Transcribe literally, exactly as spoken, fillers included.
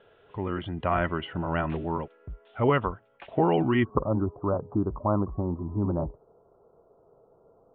snorkelers and divers from around the world. However, coral reefs are under threat due to climate change and human activity.